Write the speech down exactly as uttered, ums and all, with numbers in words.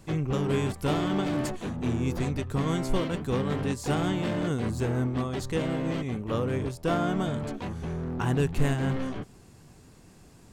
Inglorious diamonds, eating the coins for the golden desires. Am I scared? Inglorious diamonds, I don't care.